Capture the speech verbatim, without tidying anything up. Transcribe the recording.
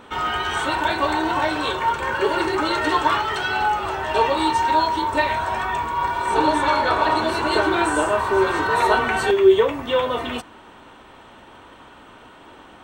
数回という舞台に上りていくのか。残りいちキロを切ってその差をまた広げていきます。さんじゅうよんびょうのフィニッシュ。